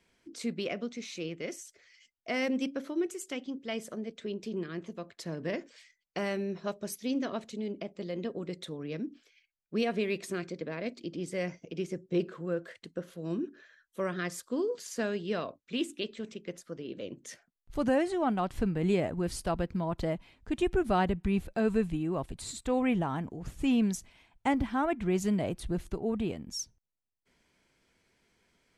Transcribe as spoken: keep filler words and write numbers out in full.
to be able to share this. Um, the performance is taking place on the twenty-ninth of October, um, half past three in the afternoon at the Linde Auditorium. We are very excited about it. It is a it is a big work to perform for a high school. So yeah, please get your tickets for the event. For those who are not familiar with Stabat Mater, could you provide a brief overview of its storyline or themes and how it resonates with the audience?